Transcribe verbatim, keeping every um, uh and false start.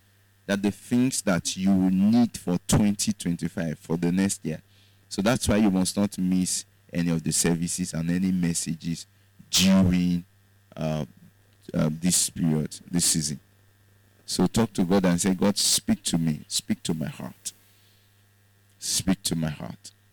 that the things that you will need for twenty twenty-five, for the next year. So that's why you must not miss any of the services and any messages during uh, uh, this period, this season. So talk to God and say, God, speak to me, speak to my heart, speak to my heart.